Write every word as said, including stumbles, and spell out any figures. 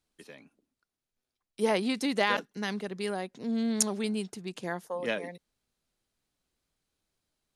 everything. Yeah, you do that, That and I'm gonna be like, "Mm, we need to be careful Yeah. here."